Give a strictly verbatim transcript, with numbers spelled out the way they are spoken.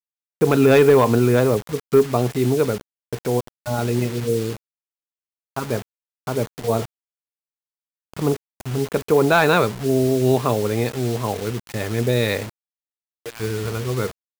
คือมันเลื้อยเลยว่ะมันเลื้อยแบบปึ๊บบางทีมันก็แบบกระโจนอะไรเงี้ยเออถ้าแบบถ้าแบบตัวถ้ามันมันกระโจนได้นะแบบงูงูเห่าอะไรเงี้ยงูเห่าไว้แบบแผลแม่แบ้เออแล้วก็แบบ